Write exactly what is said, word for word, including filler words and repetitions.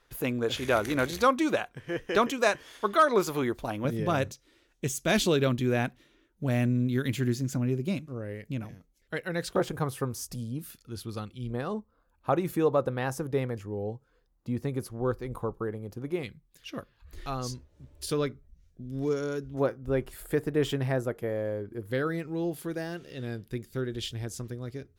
thing that she does. You know, just don't do that. Don't do that regardless of who you're playing with, yeah. but especially don't do that when you're introducing somebody to the game. Right. You know. Yeah. All right, our next question comes from Steve. This was on email. How do you feel about the massive damage rule? Do you think it's worth incorporating into the game? Sure. Um, so like what, what like fifth edition has like a, a variant rule for that, and I think third edition has something like it.